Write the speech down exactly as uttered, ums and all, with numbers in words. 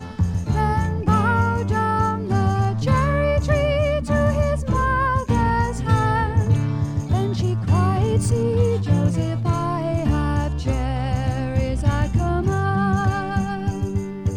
Then bow down the cherry tree to his mother's hand. Then she cried, see, Joseph, I have cherries at command.